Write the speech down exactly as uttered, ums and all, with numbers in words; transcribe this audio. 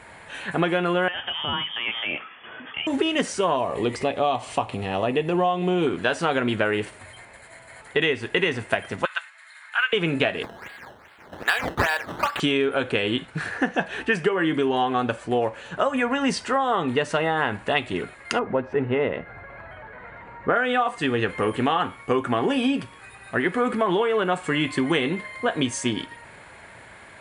Am I gonna learn? Oh, Venusaur! Looks like... Oh, fucking hell. I did the wrong move. That's not gonna be very... It is. It is effective. What the... I don't even get it. Now you're bad. Fuck you. Okay. Just go where you belong on the floor. Oh, you're really strong. Yes, I am. Thank you. Oh, what's in here? Where are you off to with your Pokemon? Pokemon League? Are your Pokemon loyal enough for you to win? Let me see.